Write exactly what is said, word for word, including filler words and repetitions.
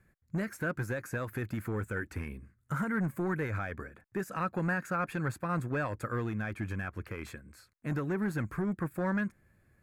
Next up is X L fifty-four thirteen, a one hundred four day hybrid. This Aquamax option responds well to early nitrogen applications and delivers improved performance